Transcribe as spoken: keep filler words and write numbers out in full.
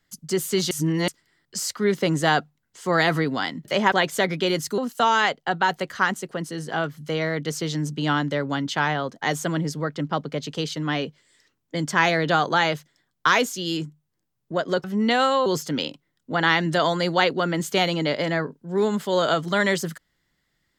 decisions screw things up for everyone. They have like segregated school thought about the consequences of their decisions beyond their one child. As someone who's worked in public education my entire adult life, I see what look of no rules to me when I'm the only white woman standing in a, in a room full of learners of